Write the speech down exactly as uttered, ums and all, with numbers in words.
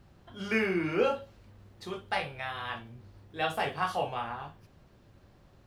หรือชุดแต่งงานแล้วใส่ผ้าขาวม้า